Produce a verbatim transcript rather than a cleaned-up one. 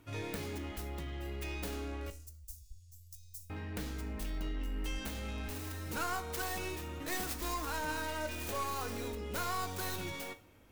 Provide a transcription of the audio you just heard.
Nothing is gonna hide for you. Nothing